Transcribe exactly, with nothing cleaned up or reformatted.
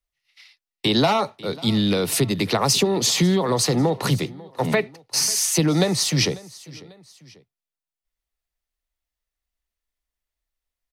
Et là, euh, il fait des déclarations sur l'enseignement privé. En fait, c'est le même sujet.